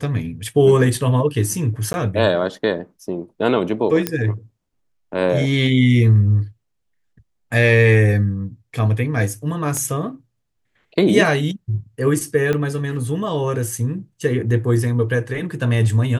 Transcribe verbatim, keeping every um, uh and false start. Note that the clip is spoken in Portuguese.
também. Tipo, o Uhum. leite normal, é o quê? Cinco, sabe? É, eu acho que é, sim. Ah, não, de boa. Pois é. É, E. é, calma, tem mais. Uma maçã. que E isso? aí, eu espero mais ou menos uma hora, assim, que aí depois vem o meu pré-treino, que também é de manhã.